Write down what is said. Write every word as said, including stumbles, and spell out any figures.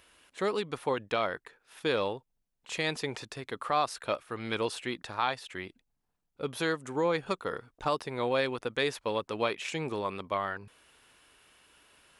Shortly before dark, Phil, chancing to take a cross-cut from Middle Street to High Street, observed Roy Hooker pelting away with a baseball at the white shingle on the barn.